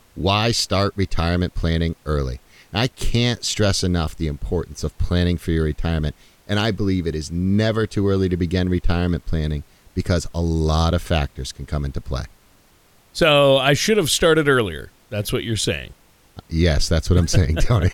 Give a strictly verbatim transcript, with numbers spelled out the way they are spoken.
Why start retirement planning early? I can't stress enough the importance of planning for your retirement. And I believe it is never too early to begin retirement planning because a lot of factors can come into play. So I should have started earlier. That's what you're saying. Yes, that's what I'm saying, Tony.